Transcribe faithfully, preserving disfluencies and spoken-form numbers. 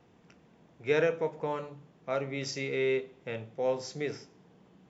Garrett Popcorn, R V C A and Paul Smith